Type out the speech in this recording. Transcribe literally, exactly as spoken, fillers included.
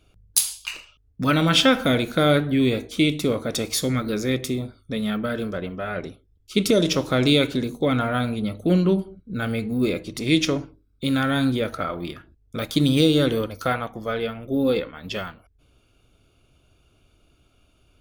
Bwana Mashaka alikaa juu ya kiti wakati akisoma gazeti lenye habari mbalimbali. Kiti alichokalia kilikuwa na rangi nyekundu na miguu ya kiti hicho ina rangi ya kahawia, lakini yeye alionekana kuvalia nguo ya manjano.